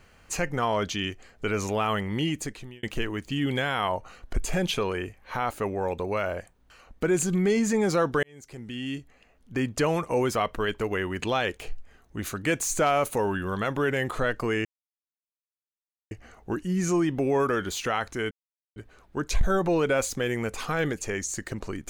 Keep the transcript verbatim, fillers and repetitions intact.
Technology that is allowing me to communicate with you now, potentially half a world away. But as amazing as our brains can be, they don't always operate the way we'd like. We forget stuff or we remember it incorrectly. We're easily bored or distracted. We're terrible at estimating the time it takes to complete